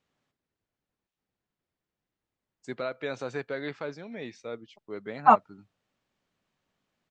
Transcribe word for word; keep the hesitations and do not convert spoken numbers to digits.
Se parar pra pensar, você pega e faz em um mês, sabe? Tipo, é bem rápido.